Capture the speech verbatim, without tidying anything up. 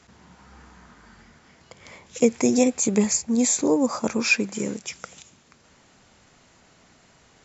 это я тебя ни слова хорошей девочкой